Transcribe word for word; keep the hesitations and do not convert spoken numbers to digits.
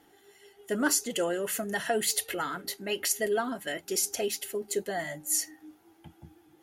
The mustard oil from the host plant makes the larva distasteful to birds.